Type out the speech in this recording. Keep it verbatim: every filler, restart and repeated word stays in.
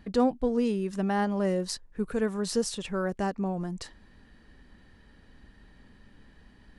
I don't believe the man lives who could have resisted her at that moment.